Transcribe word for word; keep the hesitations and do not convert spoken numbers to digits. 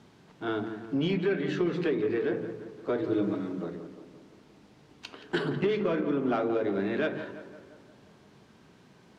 Need र रिसोर्सलाई हेरेर curriculum बनाउनु पर्यो। त्यही करिकुलम लागू गर्यो भनेर